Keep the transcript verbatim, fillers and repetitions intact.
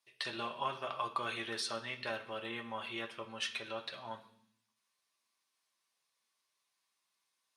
اطلاعات و آگاهی‌رسانی درباره ماهیت و مشکلات آن